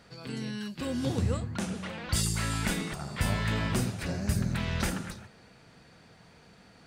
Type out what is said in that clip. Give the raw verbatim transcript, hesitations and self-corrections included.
うんと思うよ。